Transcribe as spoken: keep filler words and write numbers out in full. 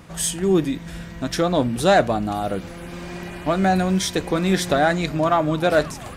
su ljudi, znači ono, zajeban narod. Od mene unište ko ništa, ja njih moram udarati